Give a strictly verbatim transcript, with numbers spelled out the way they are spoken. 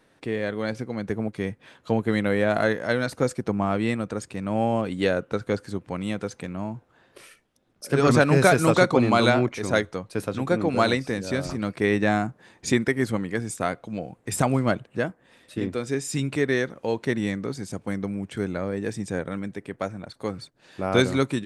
que alguna vez te comenté como que, como que mi novia, hay, hay unas cosas que tomaba bien, otras que no, y ya otras cosas que suponía, otras que no. Es que el O problema sea, es que se nunca, está nunca con suponiendo mala, mucho. exacto, Se está nunca con suponiendo mala intención, demasiado. sino que ella siente que su amiga se está como, está muy mal, ¿ya? Y Sí, entonces, sin querer o queriendo, se está poniendo mucho del lado de ella sin saber realmente qué pasan las cosas. Entonces, claro. lo que